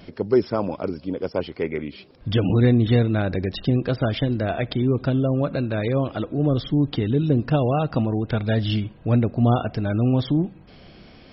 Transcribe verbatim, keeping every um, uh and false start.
ka bai samun arziki na ƙasa shi kai gare shi. Jamhuriyar Nijar na daga cikin ƙasashen da ake yi wa kallon waɗanda yawan al'ummar su ke lullunkawa kamar wutar daji, wanda kuma a tunanin wasu